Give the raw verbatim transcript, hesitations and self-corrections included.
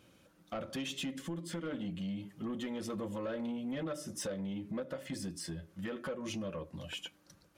Artyści, twórcy religii, ludzie niezadowoleni, nienasyceni, metafizycy, wielka różnorodność.